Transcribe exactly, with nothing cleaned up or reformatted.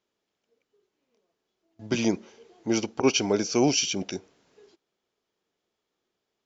блин между прочим алиса лучше чем ты